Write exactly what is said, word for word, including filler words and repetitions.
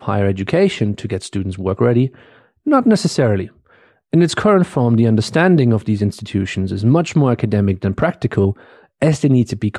higher education to get students work ready? Not necessarily. In its current form, the understanding of these institutions is much more academic than practical, as they need to be